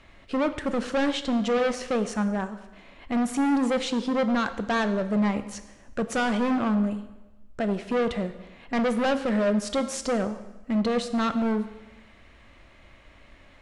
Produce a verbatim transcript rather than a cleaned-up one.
He looked with a flushed and joyous face on Ralph, and seemed as if she heeded not the battle of the knights, but saw him only. But he feared her, and his love for her, and stood still, and durst not move.